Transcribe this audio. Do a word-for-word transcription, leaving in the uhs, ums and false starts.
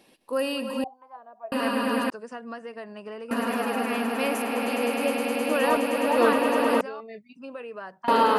कोई घूमने जाना पड़ता है अपने दोस्तों के साथ मजे करने के लिए, लेकिन जैसे कि टाइम में स्कूटी गई थी थोड़ा में भी इतनी बड़ी बात थी।